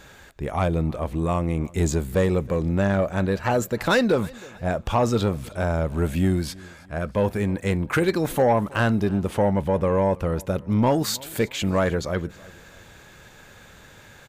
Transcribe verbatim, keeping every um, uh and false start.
The Island of Longing is available now, and it has the kind of uh, positive uh, reviews, uh, both in, in critical form and in the form of other authors, that most fiction writers, I would